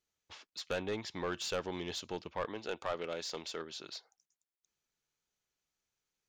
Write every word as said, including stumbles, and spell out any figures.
spending, merged several municipal departments, and privatized some services.